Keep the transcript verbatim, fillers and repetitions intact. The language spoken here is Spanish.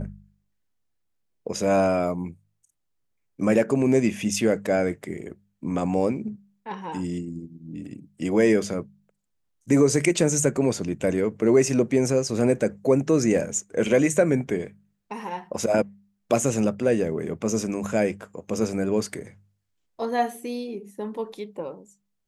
O sea, me haría como un edificio acá de que mamón Ajá. y, y, y, güey, o sea, digo, sé que chance está como solitario, pero güey, si lo piensas, o sea, neta, ¿cuántos días? eh, Realistamente, Ajá. o sea, pasas en la playa, güey, o pasas en un hike, o pasas en el bosque. O sea, sí, son poquitos.